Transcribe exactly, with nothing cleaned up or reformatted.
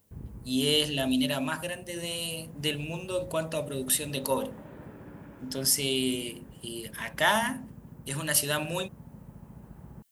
y es la minera más grande de- del mundo en cuanto a producción de cobre. Entonces, eh, acá es una ciudad muy